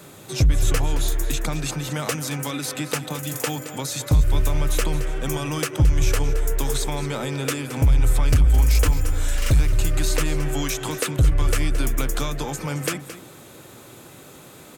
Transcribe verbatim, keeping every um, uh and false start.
Zu spät zu Haus, ich kann dich nicht mehr ansehen, weil es geht unter die Haut. Was ich tat, war damals dumm, immer Leute um mich rum. Doch es war mir eine Lehre, meine Feinde wurden stumm. Dreckiges Leben, wo ich trotzdem drüber rede, bleib gerade auf meinem Weg.